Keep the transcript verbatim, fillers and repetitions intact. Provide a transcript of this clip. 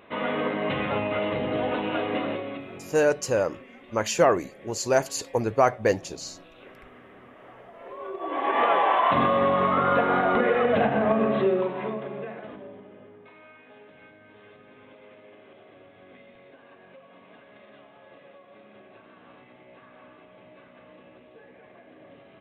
Third term, McSharry was left on the backbenches.